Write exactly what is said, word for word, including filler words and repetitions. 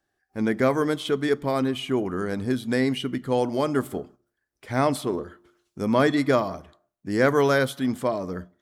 And the government shall be upon his shoulder, and his name shall be called Wonderful, Counselor, the Mighty God, the Everlasting Father,